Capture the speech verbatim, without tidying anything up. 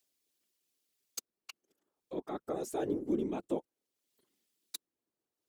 O kaka sani buni matok.